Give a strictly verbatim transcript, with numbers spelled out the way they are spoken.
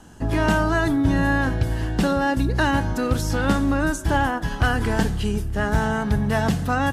Segalanya telah diatur semesta agar kita mendapat